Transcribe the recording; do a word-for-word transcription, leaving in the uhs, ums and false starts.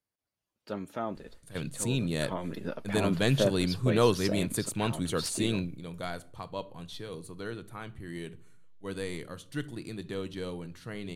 dumbfounded. I haven't seen yet. And then eventually, who knows, maybe in six months we start seeing, you know, guys pop up on shows. So there is a time period where they are strictly in the dojo and training